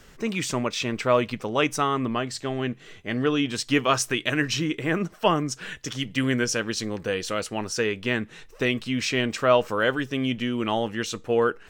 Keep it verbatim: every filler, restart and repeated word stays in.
Thank you so much, Chantrell. You keep the lights on, the mics going, and really just give us the energy and the funds to keep doing this every single day. So I just want to say again, thank you, Chantrell, for everything you do and all of your support.